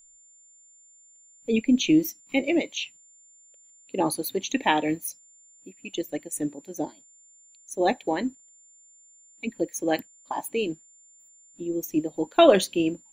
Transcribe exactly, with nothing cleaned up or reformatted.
And you can choose an image. You can also switch to patterns if you just like a simple design. Select one and click Select Class Theme. You will see the whole color scheme